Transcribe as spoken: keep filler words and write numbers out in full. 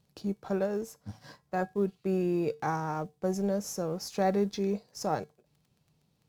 key pillars. That would be uh, business, so strategy. So